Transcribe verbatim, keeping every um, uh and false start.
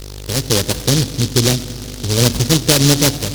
C'est vrai qu'il n'y a personne, mais c'est là. J'avais l'impression de perdre mon passe.